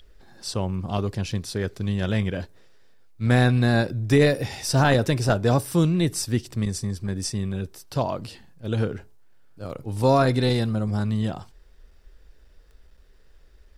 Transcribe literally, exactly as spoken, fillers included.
som ja, då kanske inte så jättenya längre. Men det, så här, jag tänker så här, det har funnits viktminskningsmediciner ett tag, eller hur? Det har det. Och vad är grejen med de här nya?